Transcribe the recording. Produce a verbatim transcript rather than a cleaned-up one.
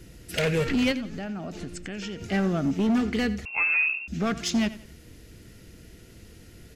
I jednog dana otac kaže, evo vam vinograd, voćnjak,